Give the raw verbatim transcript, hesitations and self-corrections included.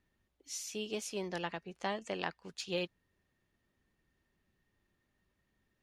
Sigue siendo la capital de la cuchillería.